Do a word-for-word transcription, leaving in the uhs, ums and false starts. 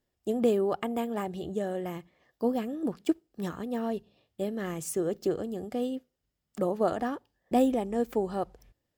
Những điều anh đang làm hiện giờ là cố gắng một chút nhỏ nhoi để mà sửa chữa những cái đổ vỡ đó. Đây là nơi phù hợp